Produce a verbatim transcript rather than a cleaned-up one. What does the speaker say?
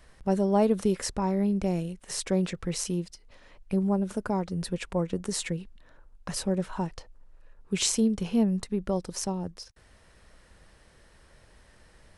By the light of the expiring day, the stranger perceived in one of the gardens which bordered the street a sort of hut, which seemed to him to be built of sods.